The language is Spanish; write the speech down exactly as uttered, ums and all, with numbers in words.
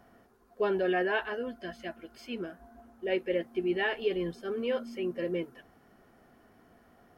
Cuando la edad adulta se aproxima, la hiperactividad y el insomnio se incrementan.